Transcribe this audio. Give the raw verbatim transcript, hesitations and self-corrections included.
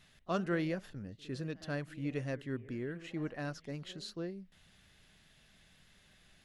Andrei Yefimych, isn't it time for you to have your beer? She would ask anxiously.